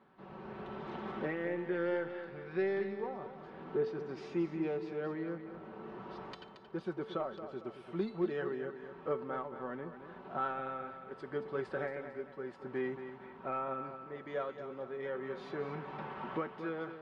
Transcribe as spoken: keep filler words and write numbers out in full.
And uh, there you are. This is the C V S area. This is the, sorry, this is the Fleetwood area of Mount Vernon. Uh, it's a good place to hang, a good place to be. Um, maybe I'll do another area soon. But uh,